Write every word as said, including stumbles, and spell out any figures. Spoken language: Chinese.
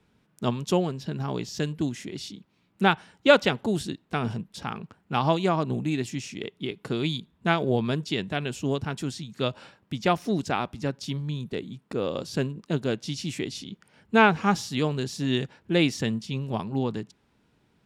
那我们中文称它为深度学习。那要讲故事当然很长，然后要努力的去学也可以。那我们简单的说，它就是一个比较复杂、比较精密的一个深那个机器学习。那它使用的是类神经网络的